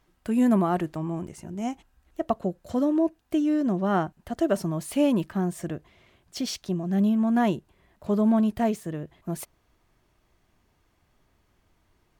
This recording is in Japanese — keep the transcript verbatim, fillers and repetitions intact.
というのもあると思うんですよね。やっぱこう子供っていうのは、例えばその性に関する知識も何もない子供に対する